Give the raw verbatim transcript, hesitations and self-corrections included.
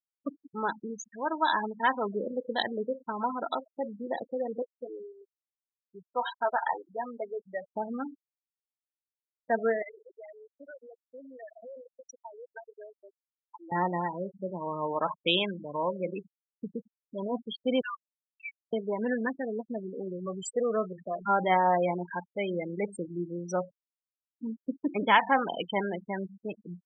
ما مش حوار بقى، أنا مش عارفة وبيقول لك بقى اللي تدفع مهر أكتر دي بقى كده البت التحفة بقى الجامدة جدا، فاهمة؟ طب يعني كده المفروض هي اللي بتصرف عليه بعد الجواز بس. لا لا عيب كده، هو هو راح فين ده راجل ايه؟ يعني هي بتشتري راجل، بيعملوا المثل اللي احنا بنقوله، هما بيشتروا راجل فعلا. اه ده يعني حرفيا لبس جديد بالظبط. انت عارفة م- كان كان في